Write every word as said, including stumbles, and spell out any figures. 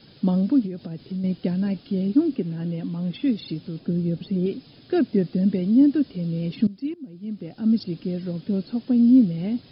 망부 유바티네 갸나게 용기나네 망슈 시도 그여브리 급dir denbe nyendu tene shungji mayembe amjige rokyo chokpangine